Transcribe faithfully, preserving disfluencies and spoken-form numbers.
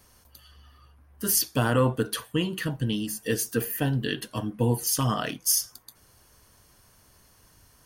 This battle between companies is defended on both sides.